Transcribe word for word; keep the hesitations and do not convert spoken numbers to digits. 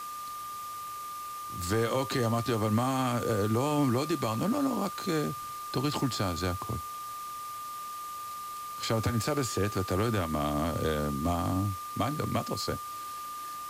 ואוקיי, אמרתי, אבל מה, לא, לא דיברנו, לא, לא, רק תוריד חולצה, זה הכל. עכשיו, אתה נמצא בסט ואתה לא יודע מה, מה, מה, מה אתה עושה.